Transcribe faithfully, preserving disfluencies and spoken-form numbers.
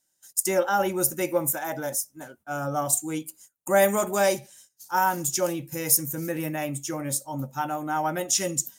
Steel Alley was the big one for Edlet uh, last week. Graham Rodway and Johnny Pearson, familiar names, join us on the panel. Now, I mentioned